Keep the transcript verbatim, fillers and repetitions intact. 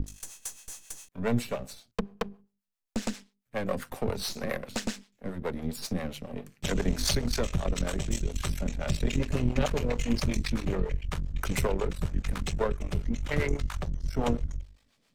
rim shots, and of course snares. Everybody needs snares, right? Everything syncs up automatically, which is fantastic. You can map it up easily to your controllers. You can work on the decay, short,